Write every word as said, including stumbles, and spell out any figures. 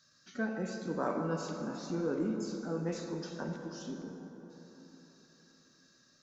El que busca és trobar una assignació de dits el més constant possible.